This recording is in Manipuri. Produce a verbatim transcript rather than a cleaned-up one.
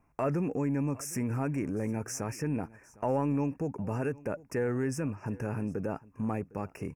ꯑꯗꯨꯝ ꯑꯣꯏꯅꯃꯛ ꯁꯤꯡꯍꯒꯤ ꯂꯩꯉꯥꯛ ꯁꯥꯁꯟꯅ ꯑꯋꯥꯡ ꯅꯣꯡꯄꯣꯛ ꯚꯥꯔꯠꯇ ꯇꯦꯔꯣꯔꯤꯖꯝ ꯍꯟꯊꯍꯟꯕꯗ ꯃꯥꯏ ꯄꯥꯛꯈꯤ꯫